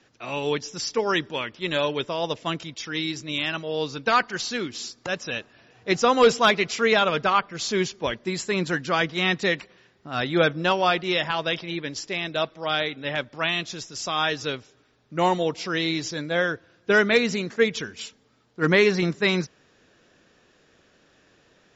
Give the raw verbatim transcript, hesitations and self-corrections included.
Oh, it's the storybook, you know, with all the funky trees and the animals. And Doctor Seuss, that's it. It's almost like a tree out of a Doctor Seuss book. These things are gigantic. Uh, you have no idea how they can even stand upright. And they have branches the size of normal trees. And they're, they're amazing creatures. They're amazing things.